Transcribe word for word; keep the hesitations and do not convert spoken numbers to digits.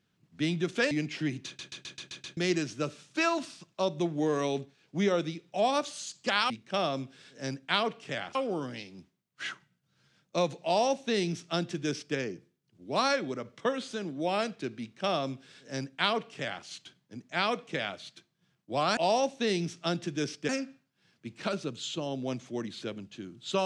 being defended and treated, made as the filth of the world. We are the offscout, become an outcast, cowering of all things unto this day. Why would a person want to become an outcast? An outcast. Why? All things unto this day. Because of Psalm one forty-seven two. Psalm